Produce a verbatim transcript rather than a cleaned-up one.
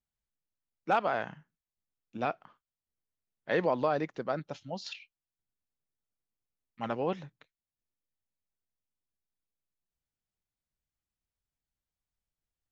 لا بقى. لا. عيب والله عليك تبقى انت في مصر. ما انا بقول لك.